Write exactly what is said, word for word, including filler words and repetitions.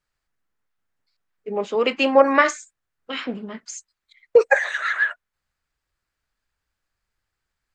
Timun suri, timun mas. Wah, gimana sih?